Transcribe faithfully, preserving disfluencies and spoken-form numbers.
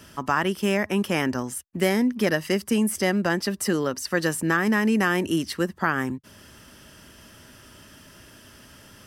body care, and candles. Then get a fifteen-stem bunch of tulips for just nine ninety-nine each with Prime.